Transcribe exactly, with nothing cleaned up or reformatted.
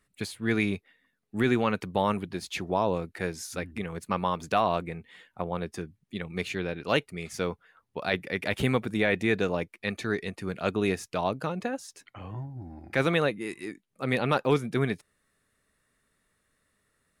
just really, really wanted to bond with this Chihuahua because, like, you know, it's my mom's dog, and I wanted to, you know, make sure that it liked me. So well, I, I I came up with the idea to like enter it into an ugliest dog contest. Oh, because I mean, like, it, it, I mean, I'm not, I wasn't doing it